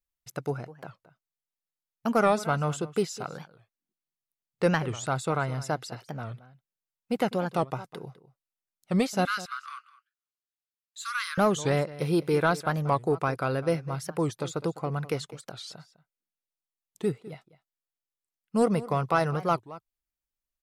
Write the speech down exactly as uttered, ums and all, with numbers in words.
puhetta. Onko Rosva noussut pissalle? Tömähdys saa Sorajan säpsähtämään. Mitä tuolla tapahtuu? Ja missä Rasvan on? Soraja nousee ja hiipii Rasvanin makuupaikalle Vehmaassa puistossa Tukholman keskustassa. Tyhjä. Nurmikko on painunut laku.